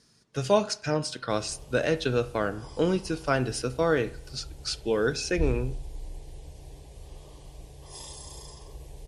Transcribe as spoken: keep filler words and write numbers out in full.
The fox pounced across the edge of the farm, only to find a safari explorer singing.